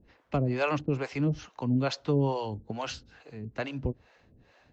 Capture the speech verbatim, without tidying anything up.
para ayudar a nuestros vecinos con un gasto como es eh, tan importante